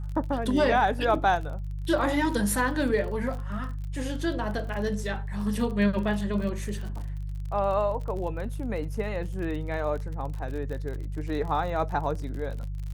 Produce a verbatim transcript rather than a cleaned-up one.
对，你还是要办的。对，而且要等三个月。我就说啊，就是这哪等来得及啊？然后就没有办成，就没有去成。呃，我们去美签也是应该要正常排队在这里，就是好像也要排好几个月呢。